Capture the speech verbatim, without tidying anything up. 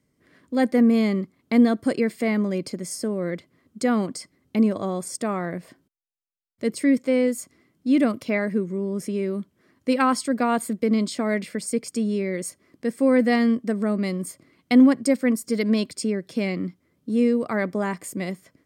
Let them in, and they'll put your family to the sword. Don't, and you'll all starve. The truth is, you don't care who rules you. The Ostrogoths have been in charge for sixty years. Before then, the Romans. And what difference did it make to your kin? You are a blacksmith.